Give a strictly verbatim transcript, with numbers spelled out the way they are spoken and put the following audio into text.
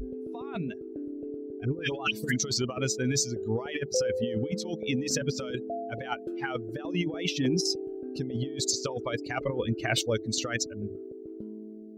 fun and really a lot of different choices about us, then this is a great episode for you. We talk in this episode about how valuations can be used to solve both capital and cash flow constraints. And